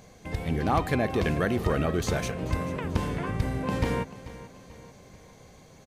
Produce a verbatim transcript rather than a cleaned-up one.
And you're now connected and ready for another session.